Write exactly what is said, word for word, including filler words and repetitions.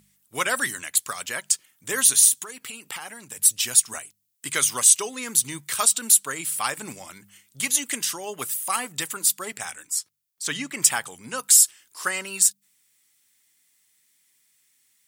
Whatever your next project, there's a spray paint pattern that's just right. Because Rust-Oleum's new Custom Spray five in one gives you control with five different spray patterns. So you can tackle nooks, crannies,